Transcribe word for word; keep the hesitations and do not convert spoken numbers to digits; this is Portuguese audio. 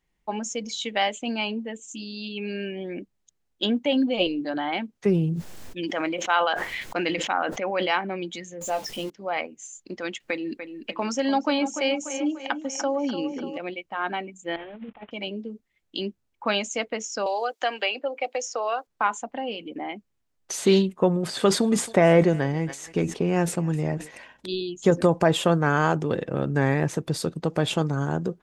como se eles estivessem ainda se hum, entendendo, né? Sim. Então ele fala, quando ele fala, teu olhar não me diz exato quem tu és. Então, tipo, ele, ele, é como se ele não conhecesse a pessoa ainda. Então ele tá analisando, tá querendo conhecer a pessoa também pelo que a pessoa passa pra ele, né? Sim, como se fosse um mistério, né? Quem, quem é essa mulher que eu Isso. tô apaixonado, né? Essa pessoa que eu tô apaixonado.